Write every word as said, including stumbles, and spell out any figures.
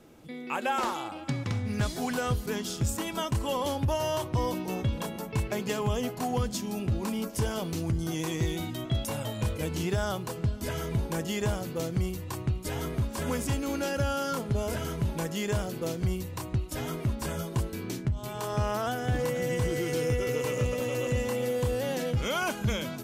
Ala nakula fresh si makombo, oh, oh. Haijawahi kuwa chungu ni tamu nye, najiramba, najiramba mi, mwenzenu naramba, najiramba mi.